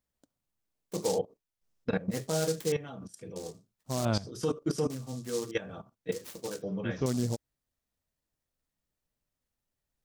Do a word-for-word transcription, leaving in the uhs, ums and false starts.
ちょっと、ネパール系なんですけど、はい、嘘、嘘日本料理屋があって、そこでオムライス。嘘日本